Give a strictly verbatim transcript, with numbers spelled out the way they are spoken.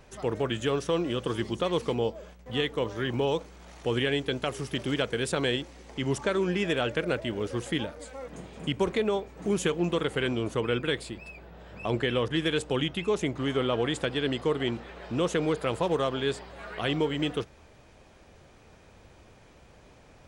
Por Boris Johnson y otros diputados como Jacob Rees-Mogg podrían intentar sustituir a Theresa May y buscar un líder alternativo en sus filas. Y por qué no, un segundo referéndum sobre el Brexit. Aunque los líderes políticos, incluido el laborista Jeremy Corbyn, no se muestran favorables, hay movimientos